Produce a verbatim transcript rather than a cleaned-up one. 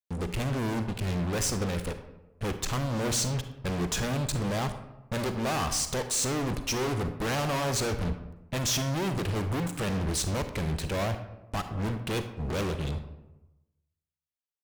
The kangaroo became less of an effort. Her tongue moistened and returned to the mouth, and at last Dot saw with joy the brown eyes open, and she knew that her good friend was not going to die, but would get well again.